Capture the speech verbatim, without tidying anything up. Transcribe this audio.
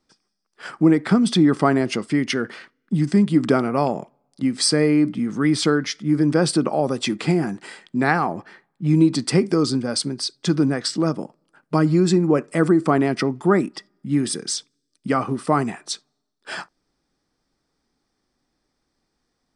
When it comes to your financial future, you think you've done it all. You've saved, you've researched, you've invested all that you can. Now, you need to take those investments to the next level by using what every financial great uses: Yahoo Finance.